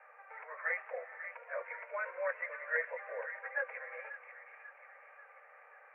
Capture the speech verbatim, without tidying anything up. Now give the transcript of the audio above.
You were grateful. Now give me one more thing to be grateful for. Nothing me.